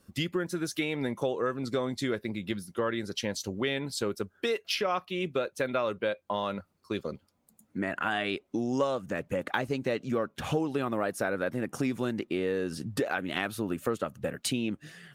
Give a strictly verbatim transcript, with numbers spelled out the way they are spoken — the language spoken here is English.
deeper into this game than Cole Irvin's going to. I think it gives the Guardians a chance to win. So it's a bit chalky, but ten dollar bet on Cleveland. Man, I love that pick. I think that you are totally on the right side of that. I think that Cleveland is, I mean, absolutely, first off, the better team.